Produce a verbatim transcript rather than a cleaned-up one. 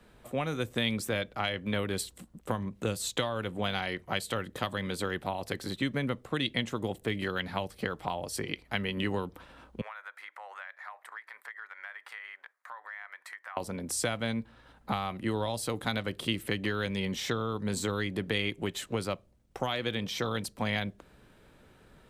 One of the things that I've noticed from the start of when I, I started covering Missouri politics is you've been a pretty integral figure in healthcare policy. I mean, you were one of the people that helped reconfigure the Medicaid program in two thousand seven. Um, you were also kind of a key figure in the Insure Missouri debate, which was a private insurance plan